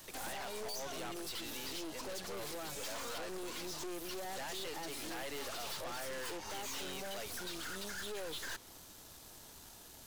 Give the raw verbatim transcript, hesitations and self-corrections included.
Like, I have all the opportunities in this world to do whatever I please. That shit ignited a fire in me, like...